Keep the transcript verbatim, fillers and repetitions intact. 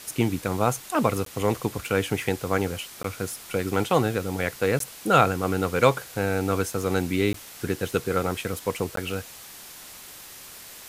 Wszystkim witam Was, a bardzo w porządku po wczorajszym świętowaniu, wiesz, trochę jest człowiek zmęczony, wiadomo jak to jest, no ale mamy nowy rok, e, nowy sezon N B A, który też dopiero nam się rozpoczął, także